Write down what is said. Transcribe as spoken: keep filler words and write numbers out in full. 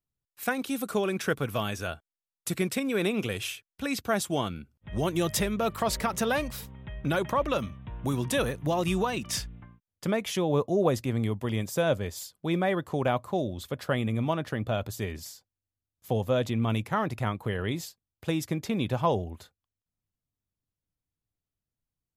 Thank you for calling TripAdvisor. To continue in English, please press one. Want your timber cross-cut to length? No problem. We will do it while you wait. To make sure we're always giving you a brilliant service, we may record our calls for training and monitoring purposes. For Virgin Money current account queries, please continue to hold.